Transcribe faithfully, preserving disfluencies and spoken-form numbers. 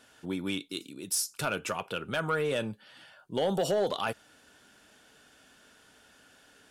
We we it, it's kind of dropped out of memory, and lo and behold, I